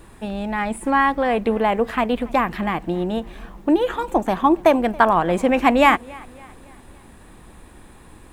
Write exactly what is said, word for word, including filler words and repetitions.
นี่น่าสมากเลยดูแลลูกค้าดีทุกอย่างขนาดนี้นี่วันนี้ห้องสงสัยห้องเต็มกันตลอดเลยใช่ไหมคะเนี่ย